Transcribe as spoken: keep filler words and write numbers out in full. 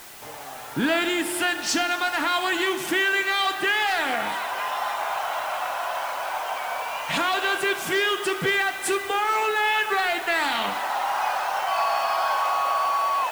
Ladies and gentlemen, how are you feeling out there? How does it feel to be at Tomorrowland right now?